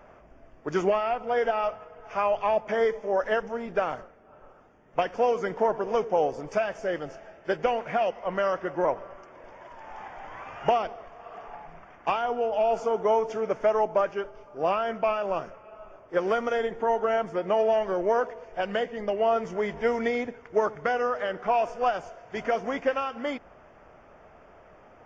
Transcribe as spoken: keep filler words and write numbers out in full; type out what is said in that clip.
which is why I've laid out how I'll pay for every dime by closing corporate loopholes and tax havens that don't help America grow. But I will also go through the federal budget line by line, eliminating programs that no longer work and making the ones we do need work better and cost less, because we cannot meet